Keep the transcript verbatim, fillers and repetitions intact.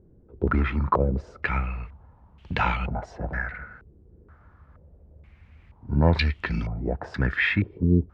Poběžím kolem skal dál na sever. Neřeknu, jak jsme všichni